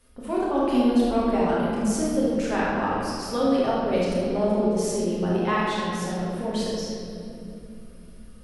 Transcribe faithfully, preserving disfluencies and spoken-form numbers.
Before the volcanoes broke out, it consisted of trap rocks, slowly upraised to the level of the sea by the action of separate forces.